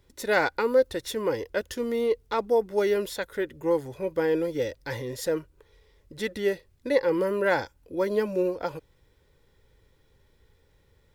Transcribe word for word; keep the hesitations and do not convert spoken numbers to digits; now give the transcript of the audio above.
Tira ama tachiman atumi aboboyam Sacred Grove ho ban no ye ahensem, gidie ne amamra wanyamu aho